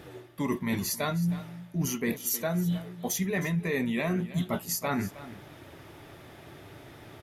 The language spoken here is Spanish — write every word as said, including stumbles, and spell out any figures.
Turkmenistán, Uzbekistán, posiblemente en Irán y Pakistán.